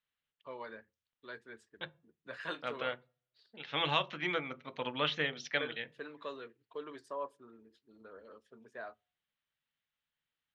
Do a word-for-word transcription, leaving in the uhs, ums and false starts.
هو ده لايت ريسك دخلته انت الفيلم الهابطه دي ما تطربلاش تاني، بس كمل يعني. فيلم قذر كله بيتصور في ال... في ال... في البتاع